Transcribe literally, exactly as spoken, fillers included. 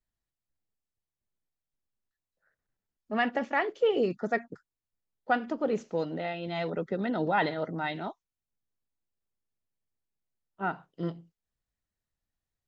novanta franchi, cosa, quanto corrisponde in euro? Più o meno uguale ormai, no? Ah, mm.